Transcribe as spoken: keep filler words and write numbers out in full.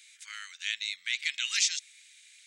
Fire with Andy, making delicious